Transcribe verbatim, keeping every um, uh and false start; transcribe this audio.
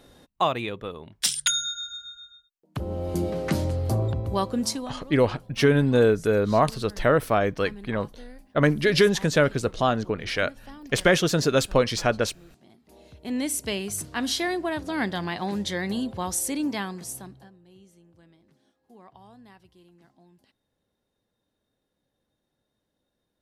Audio Boom. Welcome to uh, you know, June and the the Marthas are terrified. Like, you know, I mean, June's concerned because the plan is going to shit, especially since at this point she's had this. In this space, I'm sharing what I've learned on my own journey while sitting down with some amazing women who are all navigating their own path.